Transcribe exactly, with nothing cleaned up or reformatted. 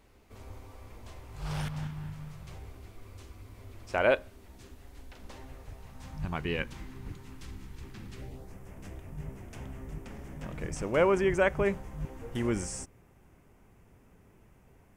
Is that it? That might be it. Okay, so where was he exactly? He was...